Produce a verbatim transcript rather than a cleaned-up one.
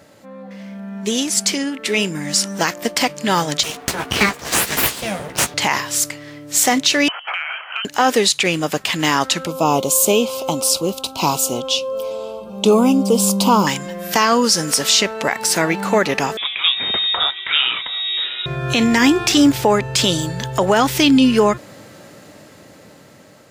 These two dreamers lacked the technology to accomplish this hero's task. Centuries and others dream of a canal to provide a safe and swift passage. During this time, thousands of shipwrecks are recorded off. In nineteen fourteen, a wealthy New York